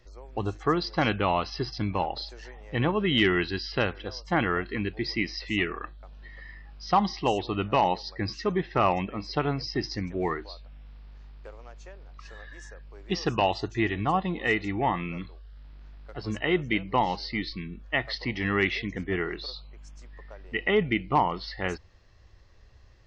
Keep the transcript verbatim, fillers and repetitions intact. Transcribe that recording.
or the first standard DOS system bus, and over the years it served as standard in the P C sphere. Some slots of the bus can still be found on certain system boards. I S A bus appeared in nineteen eighty-one as an eight bit bus using X T generation computers. The eight bit bus has